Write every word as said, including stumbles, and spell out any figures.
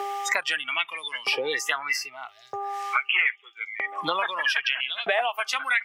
Scargianino, manco lo conosce, stiamo messi male. Eh. Ma chi è questo Giannino? Non lo conosce Giannino? Vabbè, no, facciamo una